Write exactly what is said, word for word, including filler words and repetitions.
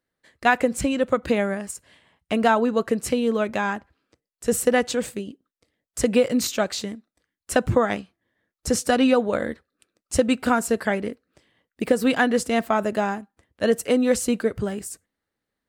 God, continue to prepare us. And God, we will continue, Lord God, to sit at your feet, to get instruction, to pray, to study your word, to be consecrated, because we understand, Father God, that it's in your secret place